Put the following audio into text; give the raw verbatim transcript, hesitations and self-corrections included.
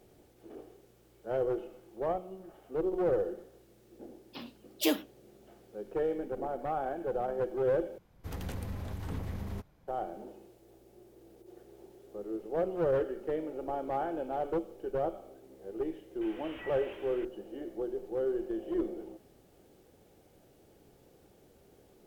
There was one little word that came into my mind that I had read times. But it was one word that came into my mind, and I looked it up, at least to one place where it is, where it is used.